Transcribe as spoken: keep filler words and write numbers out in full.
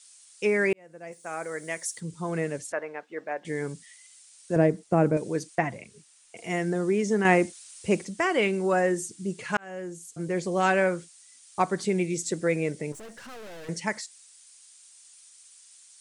area that I thought, or next component of setting up your bedroom that I thought about was bedding. And the reason I picked bedding was because there's a lot of opportunities to bring in things like color and texture